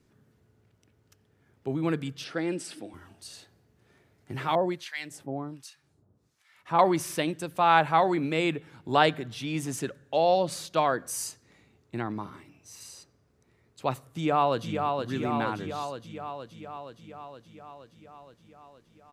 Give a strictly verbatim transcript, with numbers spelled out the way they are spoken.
But we want to be transformed. And how are we transformed? How are we sanctified? How are we made like Jesus? It all starts in our minds. That's why theology, theology really matters. Theology, theology, theology, theology, theology, theology, theology.